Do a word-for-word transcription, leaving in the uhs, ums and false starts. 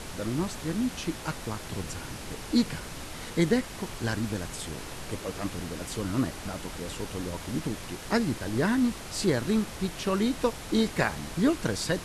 dai nostri amici a quattro zampe, i cani. Ed ecco la rivelazione, che poi tanto rivelazione non è, dato che è sotto gli occhi di tutti. Agli italiani si è rimpicciolito il cane. Gli oltre sette